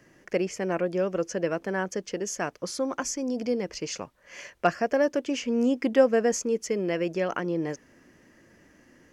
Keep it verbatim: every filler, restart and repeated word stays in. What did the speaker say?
který se narodil v roce devatenáct set šedesát osm, asi nikdy nepřišlo. Pachatele totiž nikdo ve vesnici neviděl ani neznal.